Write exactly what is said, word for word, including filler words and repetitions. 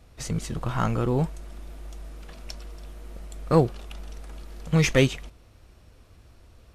Să mi se ducă hangarul. Oh! unsprezece.